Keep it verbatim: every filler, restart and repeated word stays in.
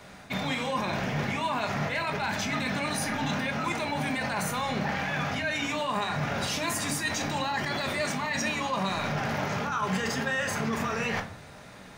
E com o Johan. Johan, bela partida, entrou no segundo tempo, muita movimentação. E aí, Johan, chance de ser titular cada vez mais, hein, Johan? Ah, o objetivo é esse, como eu falei.